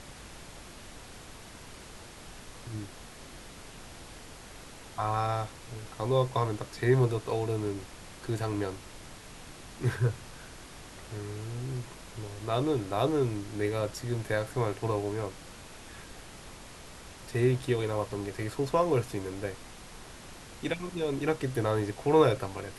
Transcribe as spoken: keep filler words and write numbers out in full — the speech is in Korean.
음. 아, 간호학과 하면 딱 제일 먼저 떠오르는 그 장면. 음, 뭐 나는, 나는 내가 지금 대학생활 돌아보면 제일 기억에 남았던 게 되게 소소한 걸 수 있는데 일 학년 일 학기 때 나는 이제 코로나였단 말이야.